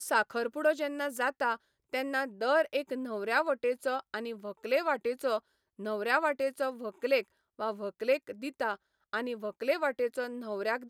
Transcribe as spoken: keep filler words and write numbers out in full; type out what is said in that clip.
साखरपुडो जेन्ना जाता तेन्ना दर एक न्हवऱ्या वटेचो आनी व्हंकले वाटेचो न्हवऱ्या वाटेचो व्हंकलेक वा व्हंकलेक दिता आनी व्हंकले वाटेचो न्हवऱ्याक